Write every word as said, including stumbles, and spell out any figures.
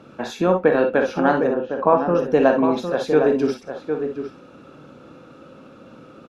per al personal dels cossos de l'Administració de Justícia.